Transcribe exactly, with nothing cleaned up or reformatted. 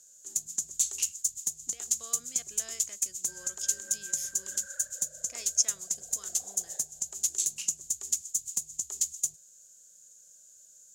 Dek boo mit loyo ka kiguro ki odiyo pul ka icamo ki kwon unga.